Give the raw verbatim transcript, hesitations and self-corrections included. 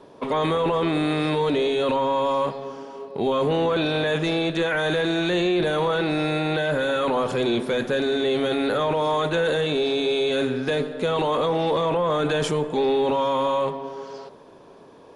قمرا منيرا وهو الذي جعل الليل والنهار خلفة لمن أراد أن يذكر أو أراد شكورا